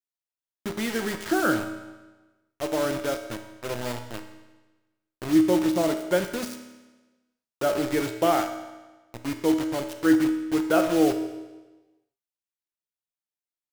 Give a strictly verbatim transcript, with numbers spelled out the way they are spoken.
to be the return of our investment for the long term. When we focus on expenses, that will get us by. When we focus on scraping, that will